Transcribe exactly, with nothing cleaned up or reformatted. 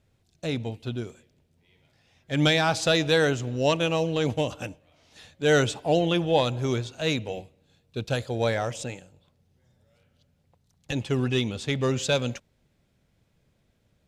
able to do it. And may I say, there is one and only one. There is only one who is able to take away our sins and to redeem us. Hebrews seven